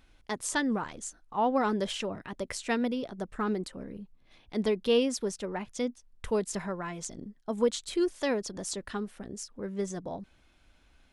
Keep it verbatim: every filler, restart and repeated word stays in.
At sunrise, all were on the shore at the extremity of the promontory, and their gaze was directed towards the horizon, of which two-thirds of the circumference were visible.